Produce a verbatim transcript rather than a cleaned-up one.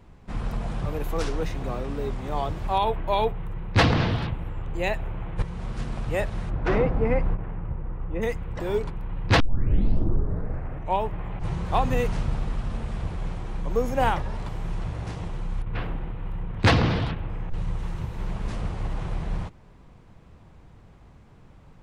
I'm going to follow the Russian guy who'll lead me on. Oh, oh. Yeah. Yep. You hit, you hit. You hit, dude. Oh. I'm hit. I'm moving out.